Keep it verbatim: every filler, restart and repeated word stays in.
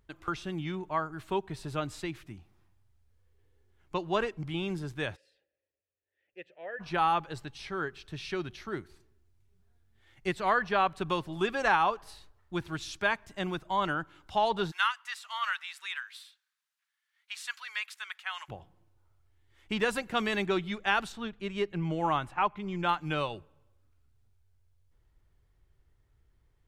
person, you are, your focus is on safety. But what it means is this. It's our job as the church to show the truth. It's our job to both live it out with respect and with honor. Paul does not dishonor these leaders. He simply makes them accountable. He doesn't come in and go, you absolute idiot and morons, how can you not know?